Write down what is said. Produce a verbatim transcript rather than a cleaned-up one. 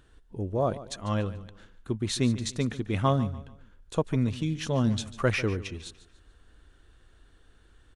or White Island could be seen distinctly behind, topping the huge lines of pressure ridges.